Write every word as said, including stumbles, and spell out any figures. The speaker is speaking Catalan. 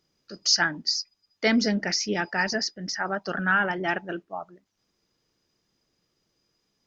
Tots Sants, temps en què ací a casa es pensava tornar a la llar del poble.